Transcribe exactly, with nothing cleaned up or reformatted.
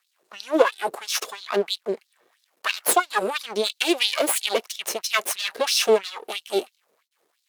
Bioindustrie anbieten. Dazu erhoben die E W S-Elektrizitätswerke Schoner U G.